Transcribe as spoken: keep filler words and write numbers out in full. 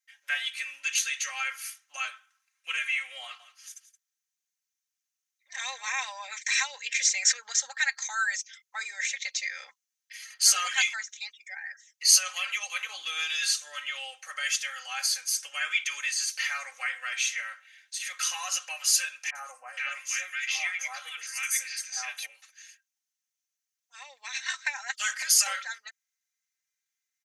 that you can literally drive, like, whatever you want. Oh, wow. How interesting. So, so what kind of cars are you restricted to? So what kind you, of cars can't you drive? So on your on your learners or on your probationary license, the way we do it is is power to weight ratio. So if your car's above a certain power to weight ratio, you can't drive it because it's too powerful. Oh wow, that's so, so, so